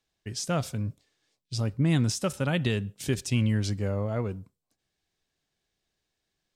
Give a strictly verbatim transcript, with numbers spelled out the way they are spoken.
great stuff. And just like, man, the stuff that I did fifteen years ago, I would,